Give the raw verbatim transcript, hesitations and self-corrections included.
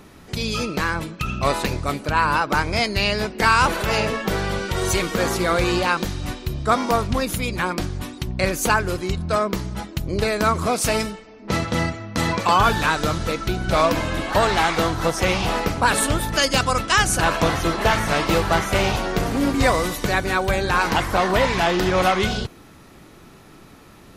O se encontraban en el café, siempre se oía con voz muy fina el saludito de don José. Hola, don Pepito. Hola, don José. ¿Pasó usted ya por casa? Por su casa yo pasé. ¿Vio usted a mi abuela? A su abuela yo la vi.